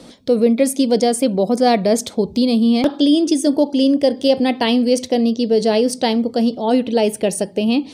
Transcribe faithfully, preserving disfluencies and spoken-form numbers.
तो विंटर्स की वजह से बहुत ज़्यादा डस्ट होती नहीं है। और क्लीन चीज़ों को क्लीन करके अपना टाइम वेस्ट करने की बजाय उस टाइम को कहीं और यूटिलाइज़ कर सकते हैं।